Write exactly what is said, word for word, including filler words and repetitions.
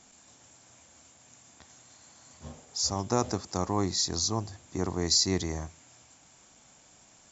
солдаты второй сезон первая серия